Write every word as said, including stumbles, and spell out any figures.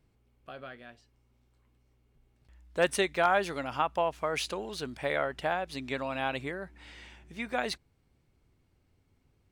Bye-bye, guys. That's it, guys. We're going to hop off our stools and pay our tabs and get on out of here. If you guys